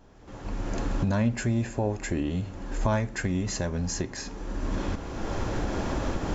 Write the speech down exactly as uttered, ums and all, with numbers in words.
nine three four three five three seven six.